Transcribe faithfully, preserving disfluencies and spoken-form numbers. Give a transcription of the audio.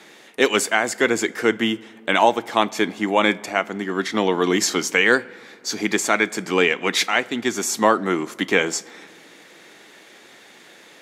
It was as good as it could be, and all the content he wanted to have in the original release was there, so he decided to delay it, which I think is a smart move, because